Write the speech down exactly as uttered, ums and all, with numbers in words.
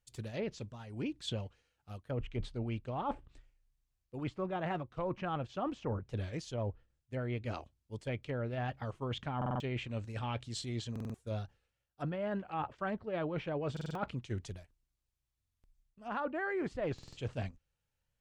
today. It's a bye week, so uh, coach gets the week off. But we still got to have a coach on of some sort today, so there you go. We'll take care of that. Our first conversation of the hockey season with uh, a man, uh, frankly, I wish I wasn't talking to today. How dare you say such a thing?